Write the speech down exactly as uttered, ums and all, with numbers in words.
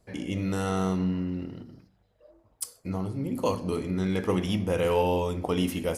In, ehm, no, non mi ricordo, in- nelle prove libere o in qualifica